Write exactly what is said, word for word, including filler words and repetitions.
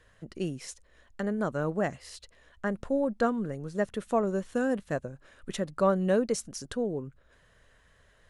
east and another west, and poor Dummling was left to follow the third feather, which had gone no distance at all.